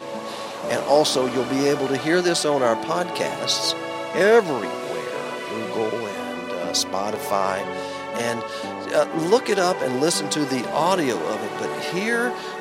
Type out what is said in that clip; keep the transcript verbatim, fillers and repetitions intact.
And also, you'll be able to hear this on our podcasts everywhere, Google and uh, Spotify. And uh, look it up and listen to the audio of it. But here